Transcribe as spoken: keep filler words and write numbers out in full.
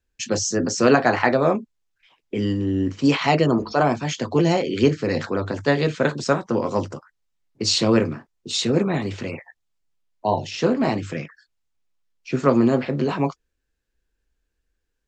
مش بس بس اقول لك على حاجه بقى. ال... في حاجه انا مقتنع ما ينفعش تاكلها غير فراخ، ولو اكلتها غير فراخ بصراحه تبقى غلطه. الشاورما. الشاورما يعني فراخ. اه الشاورما يعني فراخ. شوف، رغم ان انا بحب اللحمه اكتر.